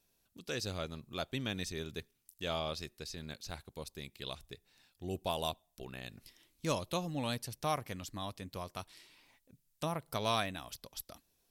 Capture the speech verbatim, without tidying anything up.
Mutta ei se haitannut, läpi meni silti, ja sitten sinne sähköpostiin kilahti lupalappunen. Joo, tohon mulla on itse asiassa tarkennus, mä otin tuolta tarkka lainaus tuosta.